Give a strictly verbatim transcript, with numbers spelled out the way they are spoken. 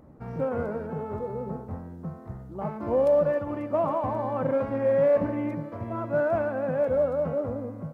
L'amore è l'unico